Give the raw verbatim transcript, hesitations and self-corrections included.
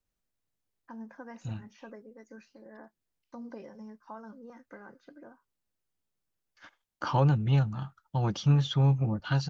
他们特别喜欢嗯，吃的一个就是东北的那个烤冷面，不知道你知不知道？烤冷面啊，哦，我听说过，它是